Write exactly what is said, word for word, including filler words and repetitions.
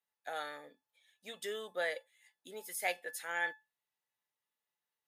Um, you do, but you need to take the time